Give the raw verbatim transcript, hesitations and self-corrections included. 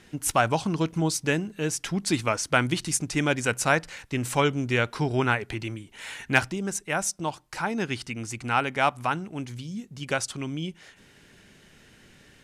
Zwei-Wochen-Rhythmus, denn es tut sich was beim wichtigsten Thema dieser Zeit, den Folgen der Corona-Epidemie. Nachdem es erst noch keine richtigen Signale gab, wann und wie die Gastronomie